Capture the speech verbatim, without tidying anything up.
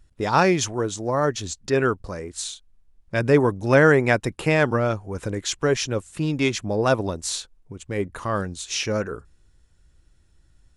The eyes were as large as dinner plates, and they were glaring at the camera with an expression of fiendish malevolence which made Carnes shudder.